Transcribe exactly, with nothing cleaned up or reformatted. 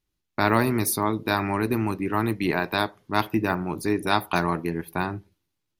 برای مثال در مورد مدیران بیادب وقتی در موضع ضعف قرار گرفتند